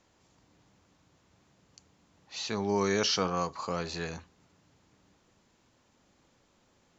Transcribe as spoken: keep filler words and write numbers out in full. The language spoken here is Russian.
село эшера абхазия